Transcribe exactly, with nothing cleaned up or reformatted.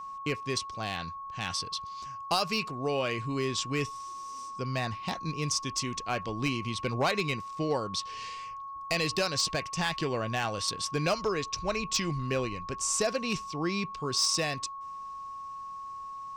if this plan passes. Avik Roy, who is with the Manhattan Institute, I believe, he's been writing in Forbes and has done a spectacular analysis. The number is twenty-two million, but seventy-three percent